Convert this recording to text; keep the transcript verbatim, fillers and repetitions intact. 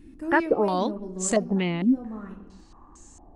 That's all, said the man.